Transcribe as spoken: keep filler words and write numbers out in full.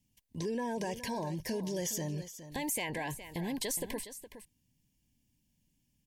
Blue Nile dot com, code LISTEN. I'm Sandra, and I'm just the prof-